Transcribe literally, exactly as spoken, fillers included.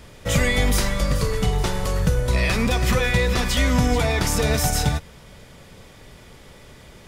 Dreams, and I pray that you exist.